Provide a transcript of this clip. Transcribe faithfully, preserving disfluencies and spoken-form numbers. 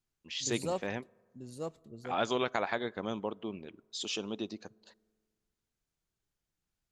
مش سجن، فاهم؟ بالظبط بالظبط عايز بالظبط. اقول لك على حاجه كمان برضو، ان السوشيال ميديا دي كانت